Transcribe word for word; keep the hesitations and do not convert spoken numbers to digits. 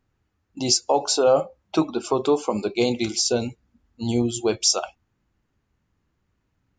This hoaxer took the photo from the Gainesville Sun news website.